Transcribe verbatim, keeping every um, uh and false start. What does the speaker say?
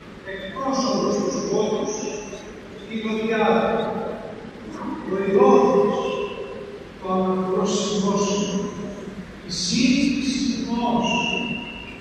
εκπρόσωπος του σκότους, η δοντιά, ο ειδότης, το αναπρόσημός, η σύντηση του νόμου,